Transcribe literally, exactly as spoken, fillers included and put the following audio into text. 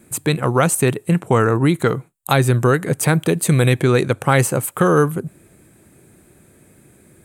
has been arrested in Puerto Rico. Eisenberg attempted to manipulate the price of Curve